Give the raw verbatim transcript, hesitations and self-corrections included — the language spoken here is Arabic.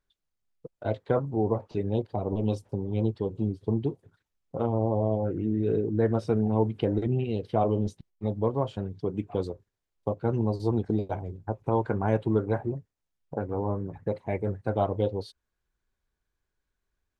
اركب ورحت هناك، عربيه مستنياني توديني الفندق. آه لا مثلا هو بيكلمني في عربيه مستنياك بره عشان توديك كذا. فكان منظم لي كل حاجه، حتى هو كان معايا طول الرحله، اللي هو محتاج حاجه، محتاج عربيه توصل.